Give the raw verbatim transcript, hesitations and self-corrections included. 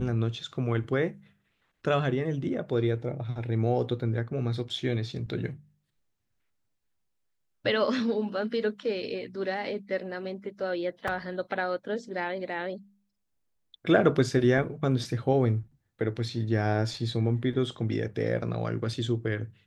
en las noches como él puede, trabajaría en el día, podría trabajar remoto, tendría como más opciones, siento yo. Pero un vampiro que eh, dura eternamente todavía trabajando para otros, grave, grave. Claro, pues sería cuando esté joven, pero pues si ya, si son vampiros con vida eterna o algo así súper